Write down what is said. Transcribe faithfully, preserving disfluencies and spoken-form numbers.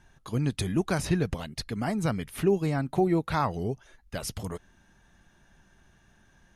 gründete Lukas Hillebrand gemeinsam mit Florian Cojo-Caro das Produkt.